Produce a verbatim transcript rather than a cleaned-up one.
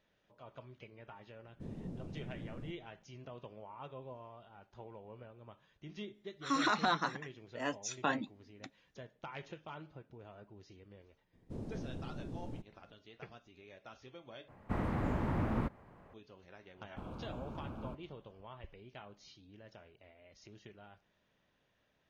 啊咁勁嘅大將啦，諗住係有啲誒戰鬥動畫嗰個誒套路咁樣噶嘛，點知一嘢都係究竟你仲想講呢啲故事咧？就係帶出翻佢背後嘅故事咁樣嘅，即係實係打誒方面嘅大將自己打翻自己嘅，但係小兵會會做其他嘢。係啊，即係我發覺呢套動畫係比較似咧，就係誒小説啦。